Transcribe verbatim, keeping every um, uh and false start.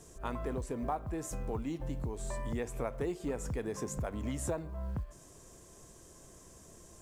ante los embates políticos y estrategias que desestabilizan,